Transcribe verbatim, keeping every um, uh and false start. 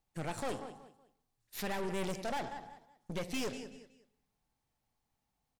Rajoy, fraude electoral, decir